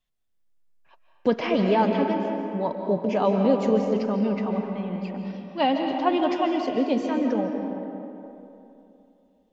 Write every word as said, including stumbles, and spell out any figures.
不太一样。它跟我我不知道，我没有去过四川，我没有尝过它那边的串，我感觉它它这个串就是有点像那种